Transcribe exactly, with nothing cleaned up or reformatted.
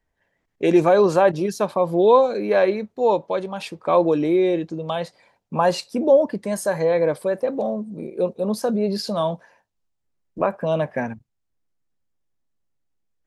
ele vai usar disso a favor e aí, pô, pode machucar o goleiro e tudo mais. Mas que bom que tem essa regra, foi até bom. Eu, eu não sabia disso, não. Bacana, cara.